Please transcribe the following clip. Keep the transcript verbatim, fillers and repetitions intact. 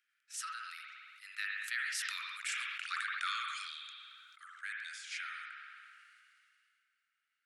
Suddenly, in that very spot which looked like a dark hole, a redness showed.